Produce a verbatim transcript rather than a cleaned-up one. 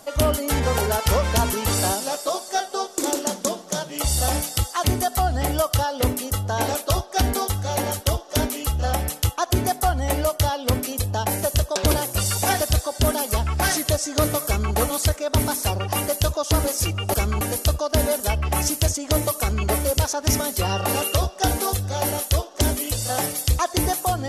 Llegó lindo de la tocadita. La toca, toca, la tocadita. A ti te pone loca, loquita. La toca, toca, la tocadita. A ti te pone loca, loquita. Te toco por aquí, te toco por allá. Si te sigo tocando, no sé qué va a pasar. Te toco suavecito, te toco de verdad. Si te sigo tocando, te vas a desmayar. La toca, toca, la tocadita. A ti te pone